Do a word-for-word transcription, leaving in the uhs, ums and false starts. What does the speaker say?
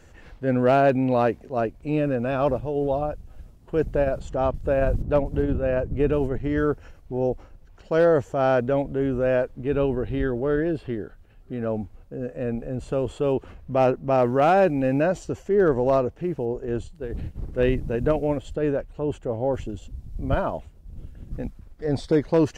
than riding like, like in and out a whole lot. Quit that, stop that, don't do that, get over here. We'll clarify, don't do that, get over here, where is here? You know, and and so so by by riding, and that's the fear of a lot of people, is they they they don't want to stay that close to a horse's mouth and and stay close to